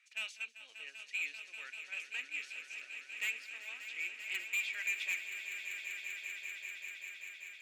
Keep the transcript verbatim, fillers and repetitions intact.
How simple it is to use the WordPress menu system. Thanks for watching, and be sure to check